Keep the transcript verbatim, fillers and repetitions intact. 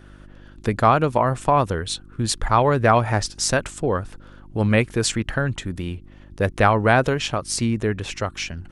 The God of our fathers, whose power thou hast set forth, will make this return to thee, that thou rather shalt see their destruction.